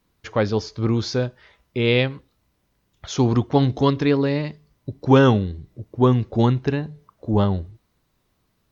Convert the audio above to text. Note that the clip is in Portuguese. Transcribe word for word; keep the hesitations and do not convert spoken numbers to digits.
as quais ele se debruça é sobre o quão contra ele é, o quão, o quão contra, quão.